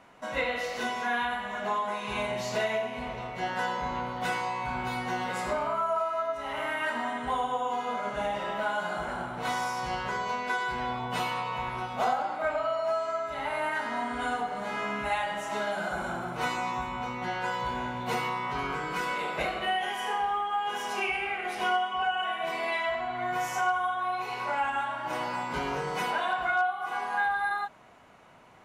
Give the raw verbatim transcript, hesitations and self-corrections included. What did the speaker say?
Distant drive on the interstate, it's rolled down more than it runs. A road down knowing that it's done. If it does all those tears, nobody ever saw me cry. I broke the line.